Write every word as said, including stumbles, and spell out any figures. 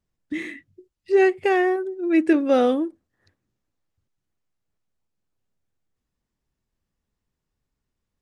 Chocada, muito bom.